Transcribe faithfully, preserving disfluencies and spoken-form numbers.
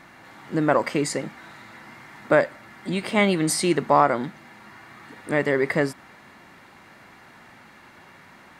the metal casing. But you can't even see the bottom right there because